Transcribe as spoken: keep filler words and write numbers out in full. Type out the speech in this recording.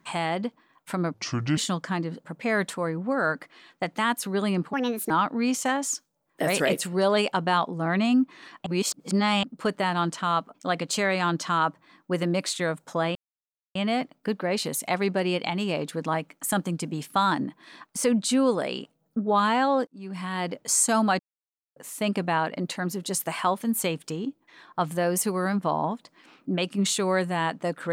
head from a traditional kind of preparatory work, that that's really important. It's not recess. That's right? right. It's really about learning. We should put that on top, like a cherry on top, with a mixture of play in it. Good gracious, everybody at any age would like something to be fun. So Julie, while you had so much to think about in terms of just the health and safety of those who were involved, making sure that the